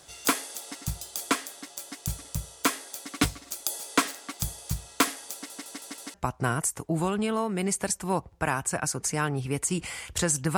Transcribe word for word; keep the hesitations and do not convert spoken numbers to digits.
patnáct uvolnilo Ministerstvo práce a sociálních věcí přes dva